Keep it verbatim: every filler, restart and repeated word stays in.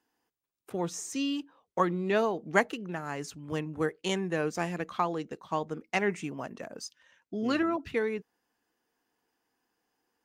foresee or know, recognize when we're in those. I had a colleague that called them energy windows, literal mm-hmm. periods